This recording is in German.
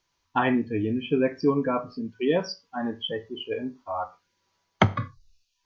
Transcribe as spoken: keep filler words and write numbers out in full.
Eine italienische Sektion gab es in Triest, eine tschechische in Prag.